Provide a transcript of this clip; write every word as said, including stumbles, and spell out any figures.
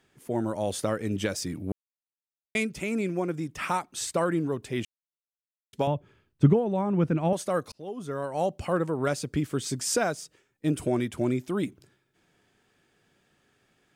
former All-Star in Jesse, maintaining one of the top starting rotations ball to go along with an All-Star closer are all part of a recipe for success in twenty twenty-three.